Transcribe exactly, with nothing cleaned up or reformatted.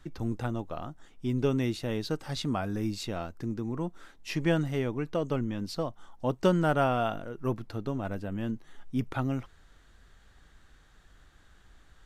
동탄호가 인도네시아에서 다시 말레이시아 등등으로 주변 해역을 떠돌면서 어떤 나라로부터도 말하자면 입항을